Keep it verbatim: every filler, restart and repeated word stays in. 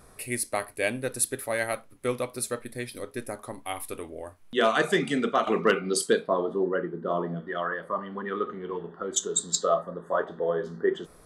case back then that the Spitfire had built up this reputation, or did that come after the war? Yeah, I think in the Battle of Britain, the Spitfire was already the darling of the R A F. I mean, when you're looking at all the posters and stuff and the fighter boys and pictures,